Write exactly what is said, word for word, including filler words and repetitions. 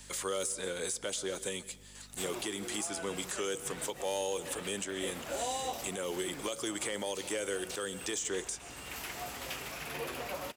For us, uh, especially, I think, you know, getting pieces when we could from football and from injury, and you know, we luckily we came all together during district.